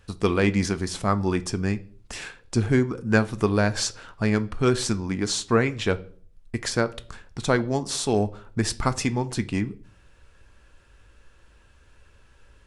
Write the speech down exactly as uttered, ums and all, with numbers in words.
the ladies of his family to me, to whom nevertheless I am personally a stranger, except that I once saw Miss Patty Montague